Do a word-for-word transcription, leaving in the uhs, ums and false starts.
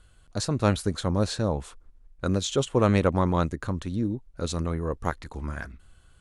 I sometimes think so myself, and that's just what I made up my mind to come to you, as I know you're a practical man.